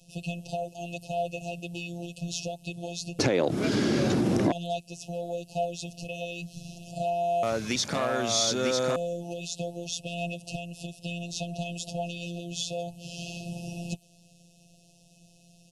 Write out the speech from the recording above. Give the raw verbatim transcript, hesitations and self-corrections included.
significant part on the car that had to be reconstructed was the tail. Unlike the throwaway cars of today, uh, uh, these cars uh, these car raced over a span of ten, fifteen, and sometimes twenty years. So